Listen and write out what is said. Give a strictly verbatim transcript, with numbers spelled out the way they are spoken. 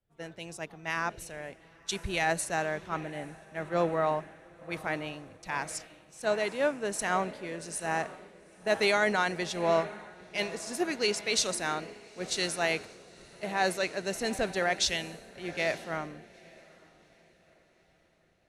than things like maps or G P S that are common in, in a real world wayfinding task. So the idea of the sound cues is that that they are non-visual, and specifically spatial sound, which is like it has like the sense of direction that you get from